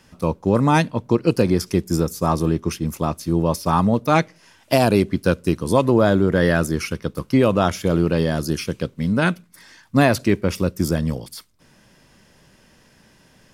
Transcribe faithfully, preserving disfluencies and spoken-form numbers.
a kormány, akkor öt egész két százalékos inflációval számolták, elrépítették az adó előrejelzéseket, a kiadási előrejelzéseket, mindent, na ehhez képest lett tizennyolc.